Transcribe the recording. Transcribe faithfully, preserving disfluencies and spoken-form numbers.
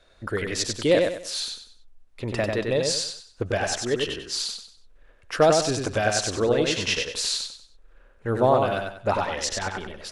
greatest of gifts. Contentedness, the best riches. Trust is the best of relationships. Nirvana, the highest happiness.